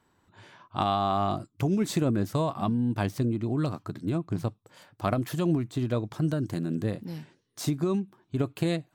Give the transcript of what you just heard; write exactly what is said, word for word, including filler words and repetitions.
아, 동물 실험에서 암 발생률이 올라갔거든요. 그래서 바람 추적 물질이라고 판단되는데 네. 지금 이렇게